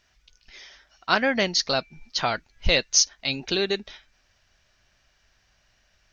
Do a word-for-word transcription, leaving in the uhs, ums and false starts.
Other dance club chart hits included